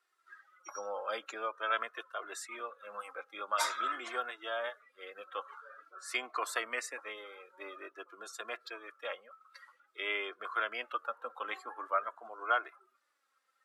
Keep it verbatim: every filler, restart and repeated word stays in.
Y como ahí quedó claramente establecido, hemos invertido más de mil millones ya en estos cinco o seis meses de, de, de, del primer semestre de este año, eh, mejoramiento tanto en colegios urbanos como rurales.